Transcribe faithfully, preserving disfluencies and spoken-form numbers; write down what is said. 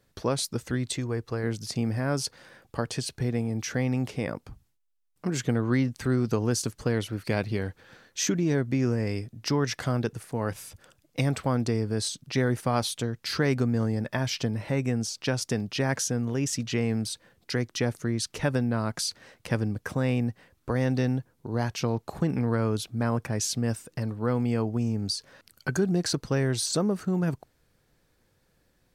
plus the three two-way players the team has participating in training camp. I'm just going to read through the list of players we've got here. Chudier Bile, George Condit the fourth, Antoine Davis, Jerry Foster, Trey Gomillion, Ashton Higgins, Justin Jackson, Lacey James, Drake Jeffries, Kevin Knox, Kevin McLean, Brandon, Rachel, Quentin Rose, Malachi Smith, and Romeo Weems. A good mix of players, some of whom have